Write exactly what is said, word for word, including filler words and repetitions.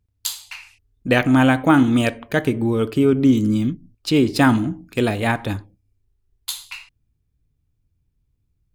Dek ma lakwang mit ka kiguro ki odi inyim ci icamo ki layata.